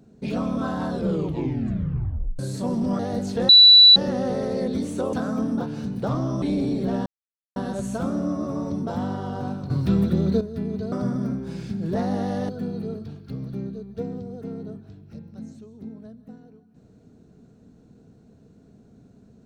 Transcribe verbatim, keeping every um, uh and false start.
Jean malheureux, son moitié li samba dans la samba.